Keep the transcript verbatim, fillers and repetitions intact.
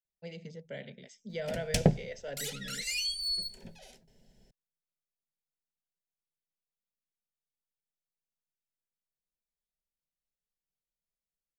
Muy difícil para el inglés. Y ahora veo que eso ha disminuido.